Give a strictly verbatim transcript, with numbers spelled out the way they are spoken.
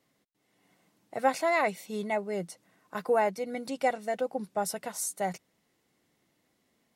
Efallai aeth hi i newid, ac wedyn mynd i gerdded o gwmpas y castell.